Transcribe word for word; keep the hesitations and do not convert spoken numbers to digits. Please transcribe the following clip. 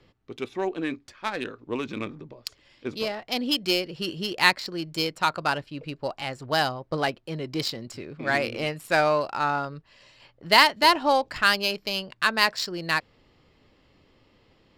But to throw an entire religion under the bus is yeah, bad. And he did. He he actually did talk about a few people as well, but like in addition to, right? Mm-hmm. And so um, that that whole Kanye thing, I'm actually not